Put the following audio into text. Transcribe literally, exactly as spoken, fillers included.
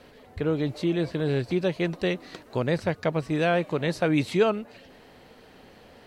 Creo que en Chile se necesita gente con esas capacidades, con esa visión